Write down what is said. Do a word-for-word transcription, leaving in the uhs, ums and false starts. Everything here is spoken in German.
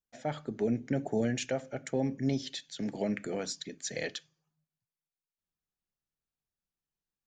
mehrfach gebundene Kohlenstoffatom nicht zum Grundgerüst gezählt.